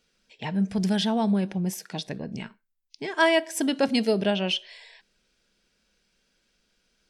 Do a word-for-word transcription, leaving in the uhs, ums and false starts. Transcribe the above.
Ja bym podważała moje pomysły każdego dnia. Nie? A jak sobie pewnie wyobrażasz,